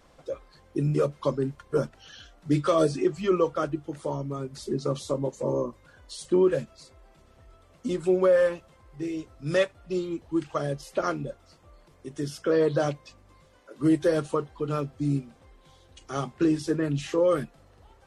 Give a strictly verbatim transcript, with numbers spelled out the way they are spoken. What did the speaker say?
in the upcoming period. Because if you look at the performances of some of our students, even where they met the required standards, it is clear that a greater effort could have been uh, placed in ensuring